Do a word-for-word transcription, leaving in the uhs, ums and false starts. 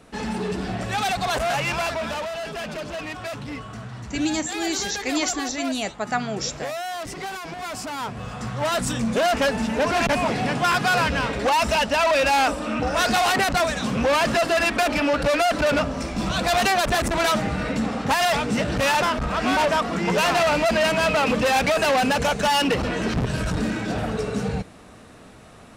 Ты меня слышишь? Конечно же нет, потому что...